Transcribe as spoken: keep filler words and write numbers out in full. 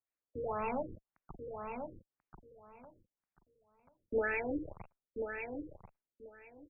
nine, nine, nine, nine, nine, nine.